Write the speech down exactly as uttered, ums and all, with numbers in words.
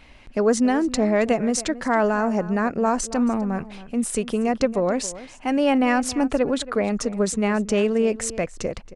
It was known to her that Mister Carlyle had not lost a moment in seeking a divorce, and the announcement that it was granted was now daily expected.